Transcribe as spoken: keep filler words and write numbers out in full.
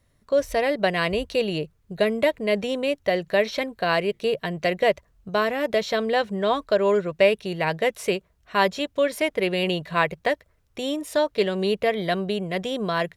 को सरल बनाने के लिए गंडक नदी में तलकर्षण कार्य के अंतर्गत बारह दशमलव नौ करोड़ रुपये की लागत से हाजीपुर से त्रिवेणी घाट तक तीन सौ किलोमीटर लंबी नदी मार्ग